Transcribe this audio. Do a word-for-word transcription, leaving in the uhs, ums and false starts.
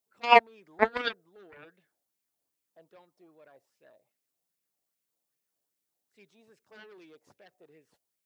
call me Lord, Lord, and don't do what I say. See, Jesus clearly expected his